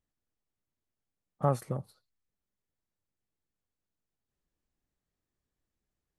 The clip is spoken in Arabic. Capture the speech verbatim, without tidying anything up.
اصلا.